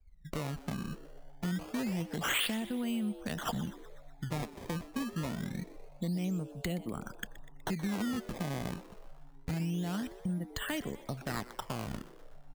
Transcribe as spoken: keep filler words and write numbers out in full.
blossom, and he has a shadowy impression that for his name, the name of Deadlock, to be in the cause and not in the title of that cause.